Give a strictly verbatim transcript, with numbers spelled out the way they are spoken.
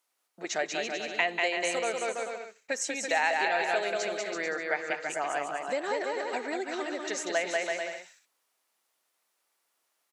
which I did, and then sort of pursued that, you know, fell into a career of graphic design. Then I, I really kind of just left